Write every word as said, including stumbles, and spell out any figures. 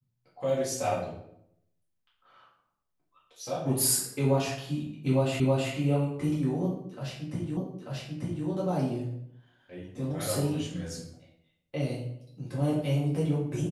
Qual era o estado? Tu sabe? Putz, eu acho que eu acho, eu acho que é o interior, acho que interior, acho que interior da Bahia. Eita, Eu não então era sei, longe mesmo. é. Então é, é um interior bem